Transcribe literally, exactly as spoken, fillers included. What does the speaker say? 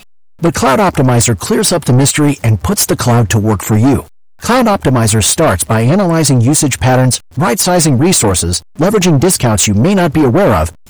But Cloud Optimizer clears up the mystery and puts the cloud to work for you. Cloud Optimizer starts by analyzing usage patterns, right-sizing resources, leveraging discounts you may not be aware of,